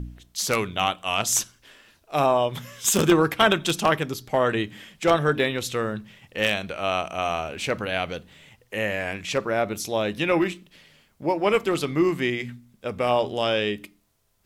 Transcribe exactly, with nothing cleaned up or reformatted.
so not us. Um, so they were kind of just talking at this party. John Hurt, Daniel Stern, and uh, uh, Shepard Abbott. And Shepard Abbott's like, you know, we. Sh- what what if there was a movie about like